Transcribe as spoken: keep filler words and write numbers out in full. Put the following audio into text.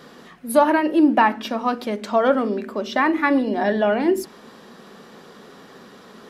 ظاهرا این بچه ها که تارا رو میکشن همین لارنس